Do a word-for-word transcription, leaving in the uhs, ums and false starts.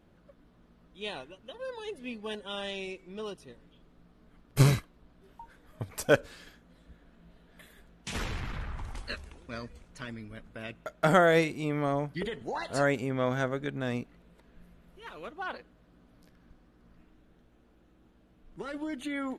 Yeah, that, that reminds me when I military. Well, timing went bad. All right, Emo. You did what? All right, Emo. Have a good night. Yeah, what about it? Why would you?